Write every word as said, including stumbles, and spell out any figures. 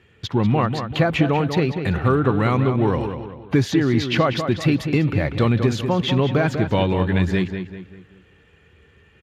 Remarks captured on tape and heard around the world. The series charts the tape's impact on a dysfunctional basketball organization.